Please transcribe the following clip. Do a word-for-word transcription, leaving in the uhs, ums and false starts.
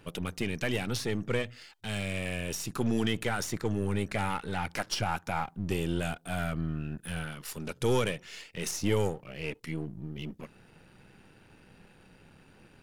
Otto Mattino Italiano sempre, eh, si comunica si comunica la cacciata del um, eh, fondatore e C E O e più importante